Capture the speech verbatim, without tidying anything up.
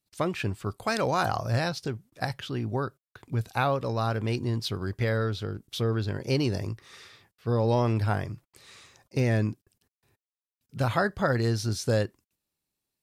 function for quite a while. It has to actually work without a lot of maintenance or repairs or service or anything for a long time. And the hard part is, is that